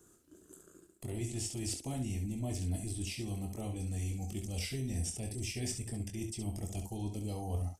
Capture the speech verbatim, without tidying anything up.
Правительство Испании внимательно изучило направленное ему приглашение стать участником Третьего протокола договора.